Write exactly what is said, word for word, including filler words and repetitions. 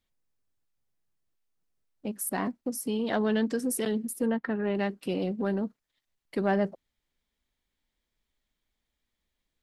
Exacto, sí. Ah, bueno, entonces elegiste una carrera que, bueno, que va de